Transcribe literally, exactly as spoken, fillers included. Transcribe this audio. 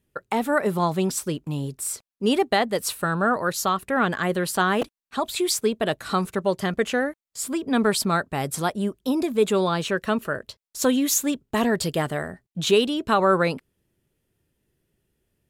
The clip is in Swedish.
for ever-evolving sleep needs. Need a bed that's firmer or softer on either side? Helps you sleep at a comfortable temperature? Sleep Number smart beds let you individualize your comfort, so you sleep better together. J D Power rank